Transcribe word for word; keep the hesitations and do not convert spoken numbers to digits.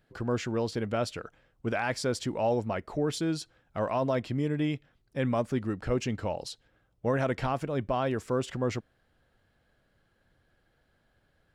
commercial real estate investor with access to all of my courses, our online community, and monthly group coaching calls. Learn how to confidently buy your first commercial